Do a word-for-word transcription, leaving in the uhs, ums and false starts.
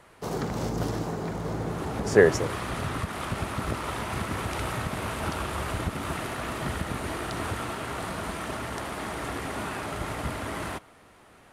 Seriously.